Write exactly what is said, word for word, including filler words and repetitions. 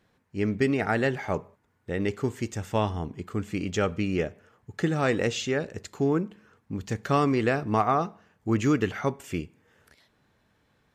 ينبني على الحب، لأنه يكون في تفاهم، يكون في إيجابية، وكل هاي الأشياء تكون متكاملة مع وجود الحب فيه.